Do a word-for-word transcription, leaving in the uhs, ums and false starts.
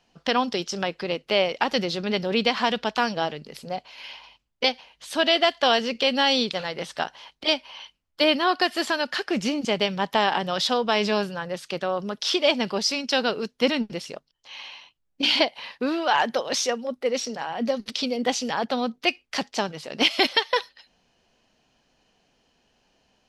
ペロンといちまいくれて、後で自分で海苔で貼るパターンがあるんですね。で、それだと味気ないじゃないですか。で、で、なおかつその各神社でまた、あの、商売上手なんですけど、もう綺麗な御朱印帳が売ってるんですよ。で、うわ、どうしよう、持ってるしな、でも記念だしなと思って買っちゃうんですよね。